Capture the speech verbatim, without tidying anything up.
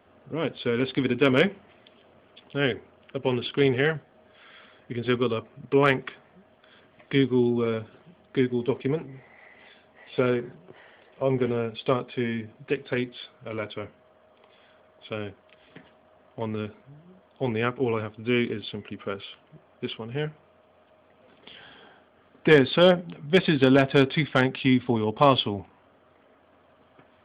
Right, so let's give it a demo. Now, up on the screen here, you can see I've got a blank Google uh, Google document. So I'm going to start to dictate a letter. So on the on the app, all I have to do is simply press this one here. Dear sir, this is a letter to thank you for your parcel.